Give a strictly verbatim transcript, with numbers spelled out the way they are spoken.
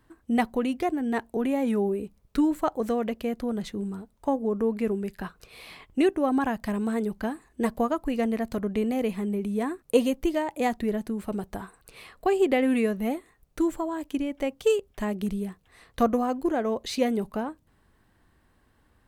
na kũringana na ũrĩa yũĩ tuba ũthondeketwo na cuma, koguo ndũngĩrũmĩka. Nĩ ũndũ wa marakara ma nyoka na kwaga kũiganĩra tondũ ndĩnerĩhanĩria, ĩgĩtiga yatuĩra tuba mata. Kwa ihinda rĩu rĩothe, tuba wakirĩte ki ta ngiria tondũ wa nguraro cia nyoka